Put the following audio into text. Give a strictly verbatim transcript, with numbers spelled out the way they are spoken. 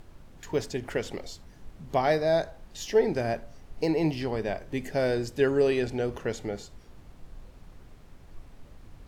Twisted Christmas. Buy that, stream that, and enjoy that, because there really is no Christmas